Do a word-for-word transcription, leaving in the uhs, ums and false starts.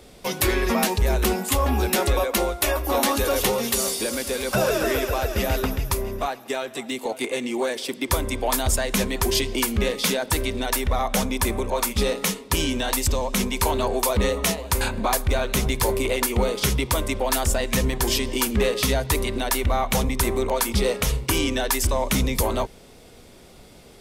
Really bad girl. Let me tell you about, let me tell you about, let me tell you about really bad girl. Bad girl take the cocky anywhere. Shift the panty on her side, let me push it in there. She a take it na the bar, on the table or the chair. In at the store, in the corner over there. Bad girl take the cocky anywhere. Shift the panty on her side, let me push it in there. She a take it na the bar, on the table or the chair. In at the store, in the corner.